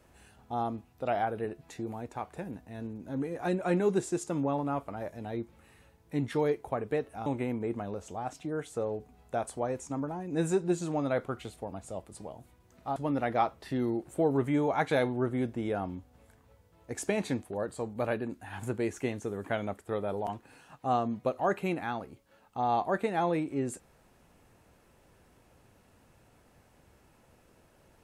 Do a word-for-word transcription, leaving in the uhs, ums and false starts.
um, that I added it to my top ten. And I mean, I, I know the system well enough, and I and I enjoy it quite a bit. Uh, the game made my list last year, so that's why it's number nine. This is, this is one that I purchased for myself as well. Uh, it's one that I got to for review. Actually, I reviewed the um, expansion for it, so but I didn't have the base game, so they were kind enough to throw that along. Um, but Arcane Alley. Uh, Arcane Alley is